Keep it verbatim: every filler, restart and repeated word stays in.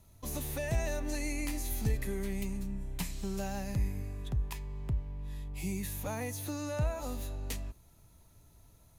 The family's flickering light, he fights for love.